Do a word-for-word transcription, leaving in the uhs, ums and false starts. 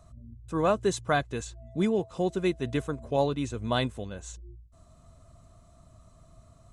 Throughout this practice, we will cultivate the different qualities of mindfulness.